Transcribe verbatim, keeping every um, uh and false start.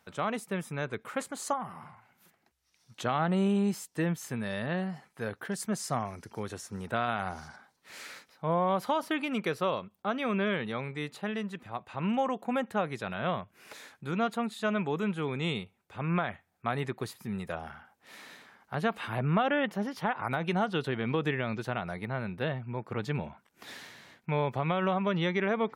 Johnny Stimson의 The Christmas Song. Johnny Stimson의 The Christmas Song 듣고 오셨습니다. 어, 서슬기님께서 아니 오늘 영디 챌린지 반모로 코멘트 하기잖아요. 누나 청취자는 뭐든 좋으니 반말 많이 듣고 싶습니다. 아, 제가 반말을 사실 잘 안 하긴 하죠. 저희 멤버들이랑도 잘 안 하긴 하는데 뭐 그러지 뭐. 뭐 반말로 한번 이야기를 해볼까